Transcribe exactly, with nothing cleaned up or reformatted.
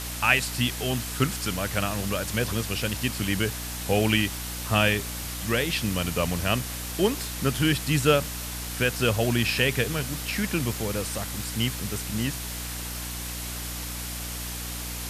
Ice-Tea und fünfzehn Mal, keine Ahnung, warum da eins mehr drin ist, wahrscheinlich dir zuliebe, Holy Hydration, meine Damen und Herren. Und natürlich dieser fette Holy Shaker, immer gut schütteln, bevor er das sagt und sneeft und das genießt.